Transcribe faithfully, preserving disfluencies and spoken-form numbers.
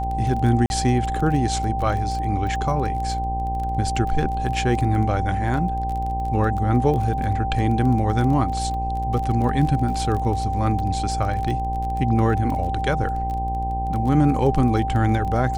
he had been received courteously by his English colleagues. Mister Pitt had shaken him by the hand. Lord Grenville had entertained him more than once, but the more intimate circles of London society ignored him altogether. The women openly turned their backs